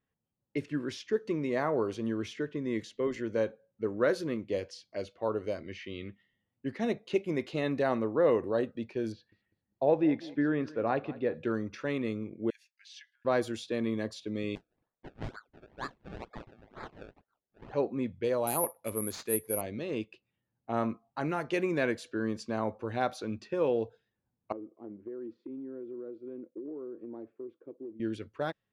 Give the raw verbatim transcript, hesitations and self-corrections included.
if you're restricting the hours and you're restricting the exposure that the resident gets as part of that machine, you're kind of kicking the can down the road, right? Because all the experience that I could get during training with a supervisor standing next to me help me bail out of a mistake that I make. Um, I'm not getting that experience now, perhaps until I'm very senior as a resident or in my first couple of years of practice.